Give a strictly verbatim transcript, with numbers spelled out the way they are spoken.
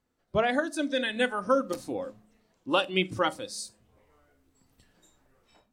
But I heard something I never heard before. Let me preface.